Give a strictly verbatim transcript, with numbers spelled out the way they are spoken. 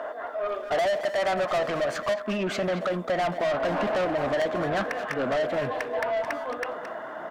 Ở đây cái tay nam yêu cầu thì mọi sẽ copy username kênh tay nam của kênh Twitter mọi người vào đây cho mình nhé, gửi vào đây cho mình.